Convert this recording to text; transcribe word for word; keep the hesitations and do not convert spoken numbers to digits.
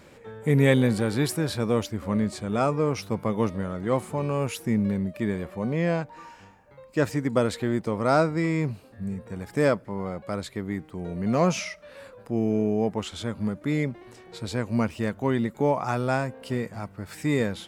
Είναι οι Έλληνες τζαζίστες εδώ στη Φωνή της Ελλάδος, στο Παγκόσμιο Ραδιόφωνο, στην Ελληνική Ραδιοφωνία, και αυτή την Παρασκευή το βράδυ, η τελευταία Παρασκευή του μηνός, που όπως σας έχουμε πει, σας έχουμε αρχαιακό υλικό αλλά και απευθείας